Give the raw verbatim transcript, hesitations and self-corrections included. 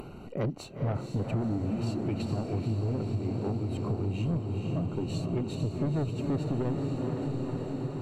Alt var naturligvis ekstraordinært ved årets K R G og Gris ældste friluftsfestival.